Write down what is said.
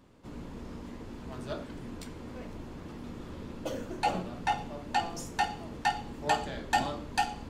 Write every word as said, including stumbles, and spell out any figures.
One's up. Forte. One.